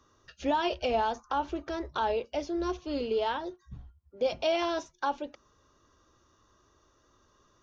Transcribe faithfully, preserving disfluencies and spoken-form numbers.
Fly-East African Air es una filial de East African Air.